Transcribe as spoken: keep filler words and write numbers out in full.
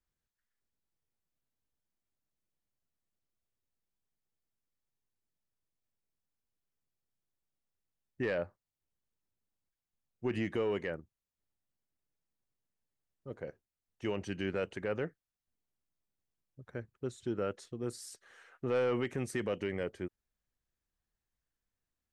Yeah. Would you go again? Okay. Do you want to do that together? Okay, let's do that. So let's uh, we can see about doing that too.